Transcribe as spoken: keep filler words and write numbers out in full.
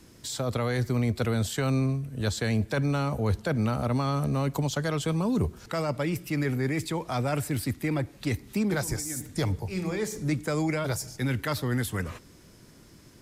A través de una intervención, ya sea interna o externa, armada, no hay cómo sacar al señor Maduro. Cada país tiene el derecho a darse el sistema que estime. Gracias. Tiempo. Y no es dictadura. Gracias. En el caso de Venezuela.